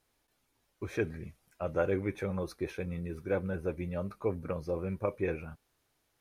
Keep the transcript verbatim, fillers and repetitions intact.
Usiedli, a Darek wyciągnął z kieszeni niezgrabne zawiniątko w brązowym papierze.